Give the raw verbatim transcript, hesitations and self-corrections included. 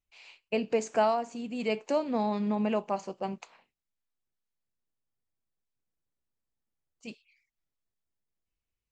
El pescado así directo no, no me lo paso tanto. Sí,